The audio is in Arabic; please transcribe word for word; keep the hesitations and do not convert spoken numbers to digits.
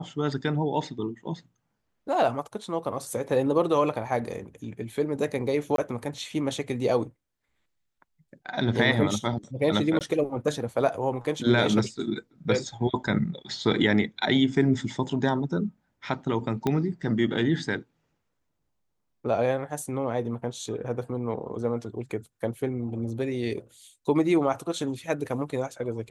معرفش بقى اذا كان هو قاصد ولا مش قاصد. لا لا، ما اعتقدش ان هو كان قاصد ساعتها، لان برضه هقول لك على حاجه، يعني ال- الفيلم ده كان جاي في وقت ما كانش فيه المشاكل دي قوي. انا يعني ما فاهم انا كانش فاهم ما كانش انا دي فاهم. مشكله منتشره، فلا هو ما كانش لا بيناقشها بس بال- فاهم. بس هو كان بس يعني اي فيلم في الفتره دي عامه، حتى لو كان كوميدي كان بيبقى ليه رساله. لا يعني انا حاسس ان هو عادي، ما كانش هدف منه زي ما انت بتقول كده، كان فيلم بالنسبه لي كوميدي، وما اعتقدش ان في حد كان ممكن يلاحظ حاجه زي